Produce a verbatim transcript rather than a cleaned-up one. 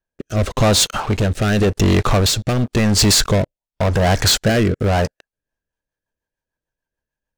Of course, we can find that the corresponding z-score or the x value, right?